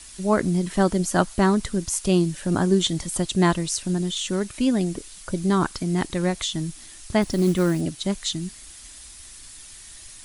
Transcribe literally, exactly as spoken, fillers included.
Wharton had felt himself bound to abstain from allusion to such matters from an assured feeling that he could not, in that direction, plant an enduring objection.